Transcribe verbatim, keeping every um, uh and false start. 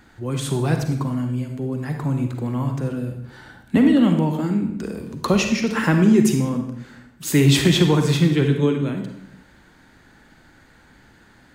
باهاش صحبت میکنم میگم بابا نکنید گناه داره. نمیدونم واقعا کاش میشد همه تیم‌ها سه هیچ بشه بازیشون جلوی گل بود.